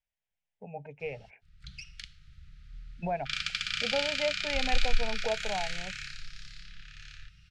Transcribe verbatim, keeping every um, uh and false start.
como que qué era. Bueno, entonces ya estudié merca, fueron cuatro años.